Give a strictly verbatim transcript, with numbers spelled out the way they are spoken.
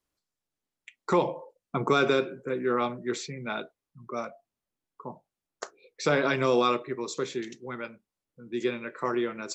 Cool. I'm glad that that you're um you're seeing that. I'm glad. Cool. Because I, I know a lot of people, especially women, they get into cardio and that's